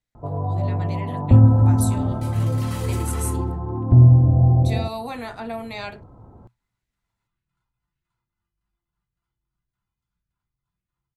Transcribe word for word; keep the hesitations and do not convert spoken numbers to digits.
o de la manera en la que los espacios te necesitan. Yo, bueno, a la UNEAR